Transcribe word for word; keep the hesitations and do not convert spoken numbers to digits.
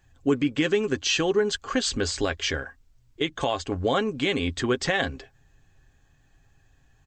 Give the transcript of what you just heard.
would be giving the children's Christmas lecture. It cost one guinea to attend.